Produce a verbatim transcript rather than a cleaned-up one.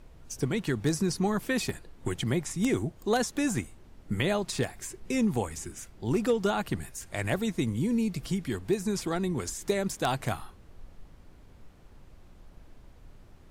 It's to make your business more efficient, which makes you less busy. Mail checks, invoices, legal documents, and everything you need to keep your business running with Stamps dot com.